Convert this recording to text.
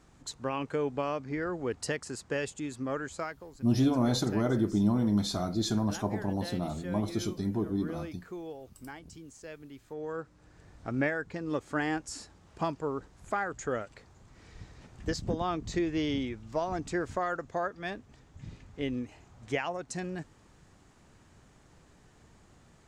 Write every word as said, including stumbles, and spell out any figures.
Non ci devono essere guerre di opinioni nei messaggi se non a scopo promozionale, ma allo stesso tempo equilibrati. American LaFrance pumper fire truck. This belonged to the volunteer fire department in Gallatin,